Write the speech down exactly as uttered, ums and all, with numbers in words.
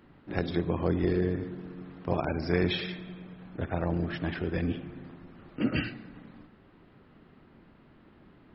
تجربه های با ارزش و فراموش نشدنی.